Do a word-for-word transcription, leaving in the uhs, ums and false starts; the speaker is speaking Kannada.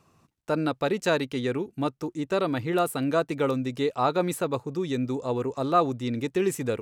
ತನ್ನ ಪರಿಚಾರಿಕೆಯರು ಮತ್ತು ಇತರ ಮಹಿಳಾ ಸಂಗಾತಿಗಳೊಂದಿಗೆ ಆಗಮಿಸಬಹುದು ಎಂದು ಅವರು ಅಲಾವುದ್ದೀನ್ ಗೆ ತಿಳಿಸಿದರು.